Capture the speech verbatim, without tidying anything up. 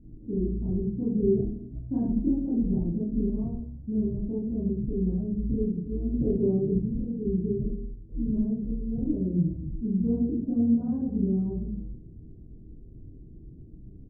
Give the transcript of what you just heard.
Sim, a gente podia. Sabe que a qualidade, afinal, não é qualquer um que tem mais de trezentas lojas no Brasil inteiro e mais de minha mãe. Os doces são maravilhosos.